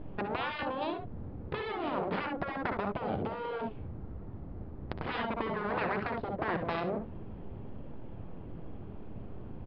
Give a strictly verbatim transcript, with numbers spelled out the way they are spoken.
ใครจะไปรู้หรอว่าเขาคิดแบบนั้น